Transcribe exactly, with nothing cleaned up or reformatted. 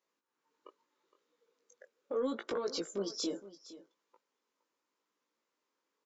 руд против выйти